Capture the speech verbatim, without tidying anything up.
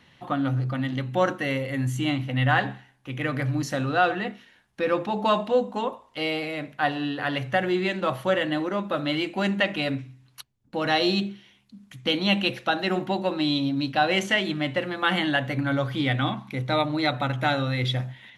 con, los, con el deporte en sí en general, que creo que es muy saludable, pero poco a poco, eh, al, al estar viviendo afuera en Europa, me di cuenta que por ahí tenía que expandir un poco mi, mi cabeza y meterme más en la tecnología, ¿no? Que estaba muy apartado de ella.